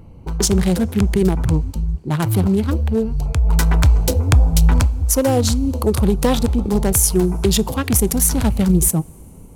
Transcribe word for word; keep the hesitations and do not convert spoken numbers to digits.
J'aimerais repulper ma peau, la raffermir un peu. Cela agit contre les taches de pigmentation et je crois que c'est aussi raffermissant.